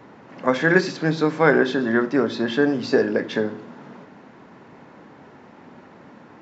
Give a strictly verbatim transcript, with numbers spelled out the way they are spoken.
Australia's experience so far illustrates the gravity of the situation he said at the lecture